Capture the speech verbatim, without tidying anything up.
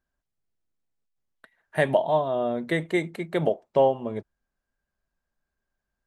hay bỏ ờ, cái cái cái cái bột tôm mà người